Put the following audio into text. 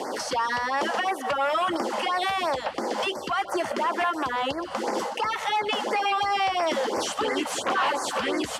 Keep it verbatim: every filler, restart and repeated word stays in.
עכשיו אז בואו נתקרר, נקפוץ יחדיו למים, ככה נתעורר. שפריץ שפץ, שפריץ